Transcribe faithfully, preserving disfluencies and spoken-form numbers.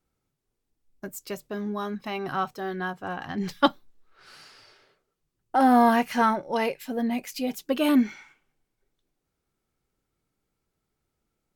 It's just been one thing after another, and oh, I can't wait for the next year to begin.